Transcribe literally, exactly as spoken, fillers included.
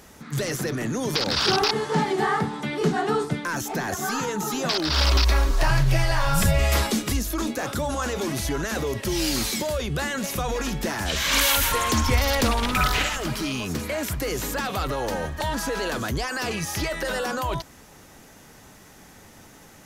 Desde menudo hasta C N C O. Disfruta cómo han evolucionado tus boy bands favoritas. Ranking este sábado, once de la mañana y siete de la noche.